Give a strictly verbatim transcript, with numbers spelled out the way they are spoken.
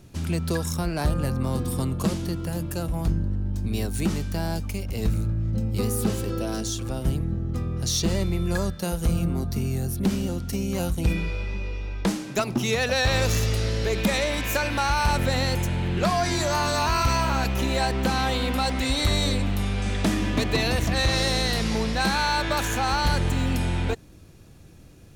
לתוך הלילה דמעות חונקות את הגרון. מי יבין את הכאב, יאסוף את השברים. השם אם לא תרים אותי, אז מי אותי ירים? גם כי אלך בגיא צל מוות, לא ירא כי אתה עמדי. בדרך אמונה בחרתי